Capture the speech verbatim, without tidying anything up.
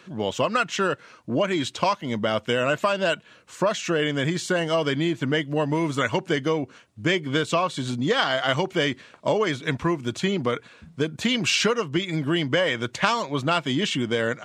Bowl. So I'm not sure what he's talking about there. And I find that frustrating that he's saying, oh, they need to make more moves, and I hope they go big this offseason. Yeah, I hope they always improve the team, but the team should have beaten Green Bay. The talent was not the issue there. And